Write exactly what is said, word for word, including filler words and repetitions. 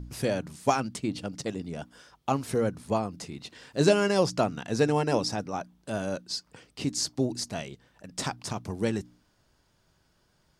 unfair advantage, I'm telling you. Unfair advantage. Has anyone else done that? Has anyone else had like uh, kids' sports day and tapped up a relative